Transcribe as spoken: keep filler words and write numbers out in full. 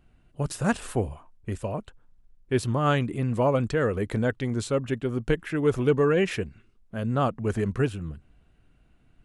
"What's that for?" he thought, his mind involuntarily connecting the subject of the picture with liberation, and not with imprisonment.